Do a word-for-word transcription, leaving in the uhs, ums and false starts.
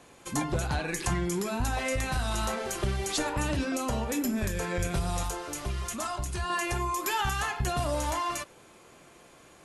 مدارك ويا شعلو إمها